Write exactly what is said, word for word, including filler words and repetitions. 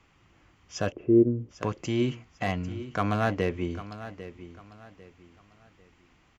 Sachin, Potti and Kamaladevi.